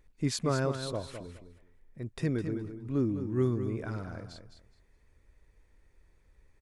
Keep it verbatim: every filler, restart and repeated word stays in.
He smiled softly and timidly with blue, rheumy eyes.